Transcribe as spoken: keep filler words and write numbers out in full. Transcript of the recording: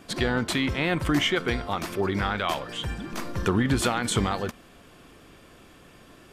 guarantee and free shipping on forty-nine dollars. The redesigned swim outlet